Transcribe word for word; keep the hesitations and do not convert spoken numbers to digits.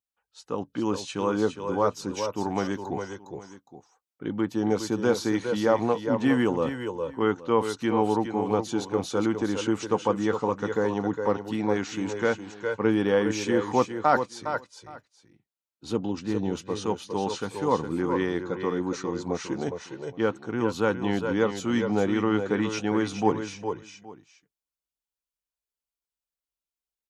столпилось человек двадцать штурмовиков. Прибытие Мерседеса их явно удивило. Кое-кто вскинул руку в нацистском салюте, решив, что подъехала какая-нибудь партийная шишка, проверяющая ход акции. Заблуждению способствовал шофер в ливрее, который вышел из машины и открыл заднюю дверцу, игнорируя коричневое сборище.